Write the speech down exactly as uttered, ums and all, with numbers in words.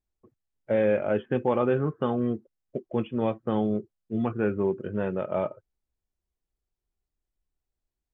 É, as temporadas não são co- continuação umas das outras, né? A,